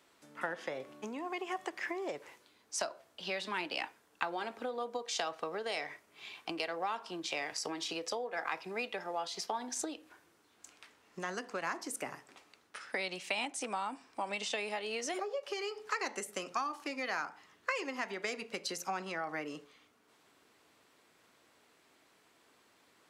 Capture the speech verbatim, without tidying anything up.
Perfect. And you already have the crib. So here's my idea. I want to put a low bookshelf over there and get a rocking chair so when she gets older, I can read to her while she's falling asleep. Now look what I just got. Pretty fancy, Mom. Want me to show you how to use it? Are you kidding? I got this thing all figured out. I even have your baby pictures on here already.